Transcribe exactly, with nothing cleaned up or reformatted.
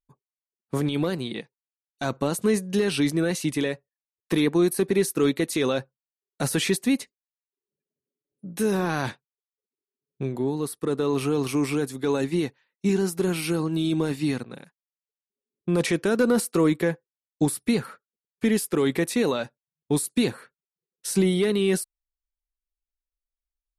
Внимание! Опасность для жизни носителя. Требуется перестройка тела. Осуществить? Да. Голос продолжал жужжать в голове и раздражал неимоверно. Начата донастройка. Успех. Перестройка тела. Успех. Слияние с...